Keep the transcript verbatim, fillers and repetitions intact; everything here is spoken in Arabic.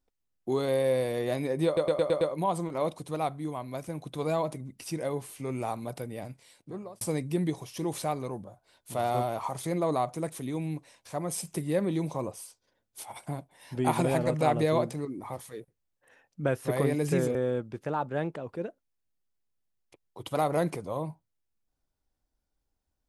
ويعني دي معظم الاوقات كنت بلعب بيهم عامه. كنت بضيع وقت كتير قوي في لول عامه يعني. لول اصلا الجيم بيخش له في ساعه الا ربع، بالظبط. فحرفيا لو لعبت لك في اليوم خمس ست ايام اليوم خلص. فاحلى بيضيع حاجه الوقت تضيع على بيها وقت طول. لول حرفيا. بس فهي كنت لذيذه. آه، بتلعب رانك او كده؟ كنت بلعب رانكد اه.